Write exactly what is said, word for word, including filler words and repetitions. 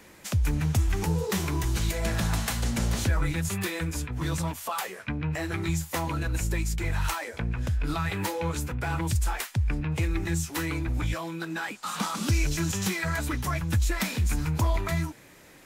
Chariot spins, wheels on fire. Enemies falling and the stakes get higher. Lion roars, the battle's tight. In this ring, we own the night. uh-huh. Legions cheer as we break the chains. Homemade